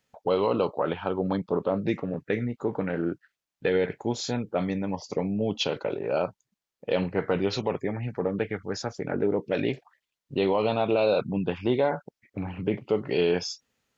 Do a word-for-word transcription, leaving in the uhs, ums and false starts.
juego, lo cual es algo muy importante y como técnico con el Leverkusen también demostró mucha calidad. Eh, aunque perdió su partido más importante que fue esa final de Europa League, llegó a ganar la Bundesliga como invicto que es